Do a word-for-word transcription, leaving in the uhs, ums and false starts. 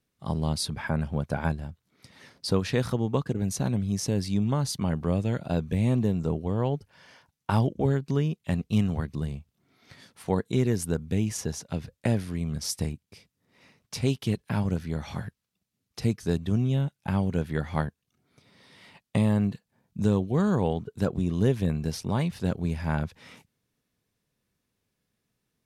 Allah subhanahu wa ta'ala. So Shaykh Abu Bakr bin Salim, he says, you must, my brother, abandon the world outwardly and inwardly, for it is the basis of every mistake. Take it out of your heart. Take the dunya out of your heart. And the world that we live in, this life that we have,